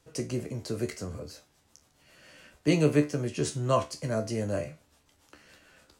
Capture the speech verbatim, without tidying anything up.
to give into victimhood. Being a victim is just not in our D N A.